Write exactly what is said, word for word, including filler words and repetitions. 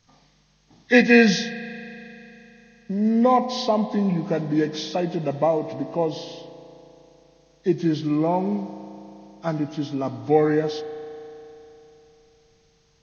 It is not something you can be excited about because it is long and it is laborious.